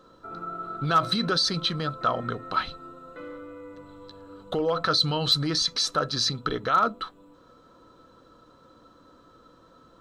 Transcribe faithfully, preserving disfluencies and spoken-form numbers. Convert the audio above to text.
na vida sentimental, meu Pai. Coloca as mãos nesse que está desempregado.